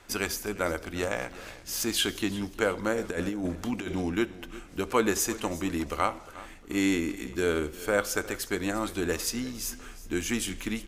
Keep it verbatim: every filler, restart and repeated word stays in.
Rester dans la prière, c'est ce qui nous permet d'aller au bout de nos luttes, de ne pas laisser tomber les bras et de faire cette expérience de l'assise de Jésus-Christ